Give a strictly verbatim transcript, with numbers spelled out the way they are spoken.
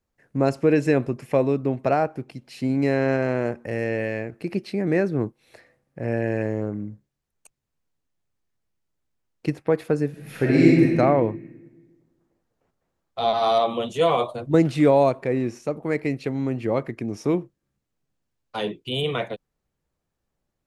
Mas, por exemplo, tu falou de um prato que tinha. eh, O que que tinha mesmo? Eh, Que tu pode fazer frito e tal. A mandioca, Mandioca, isso. Sabe como é que a gente chama mandioca aqui no sul? aipim,